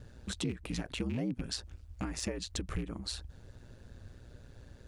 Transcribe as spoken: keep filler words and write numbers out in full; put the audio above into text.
"Duke, is that your neighbours?" I said to Prudence.